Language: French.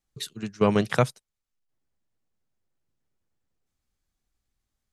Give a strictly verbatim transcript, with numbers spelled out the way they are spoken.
au lieu de jouer à Minecraft.